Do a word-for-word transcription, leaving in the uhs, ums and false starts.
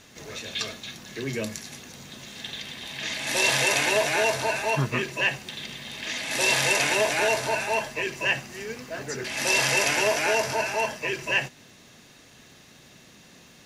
Watch out. All right, here we go. Oh, oh, oh, oh, oh, it's that. Oh, oh, oh, oh, oh, it's that. That's it. Oh, oh, oh, oh, oh, it's that.